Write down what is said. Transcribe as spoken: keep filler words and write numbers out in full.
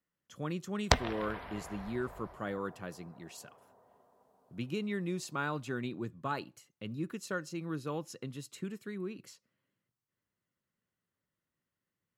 twenty twenty-four is the year for prioritizing yourself. Begin your new smile journey with Byte, and you could start seeing results in just two to three weeks.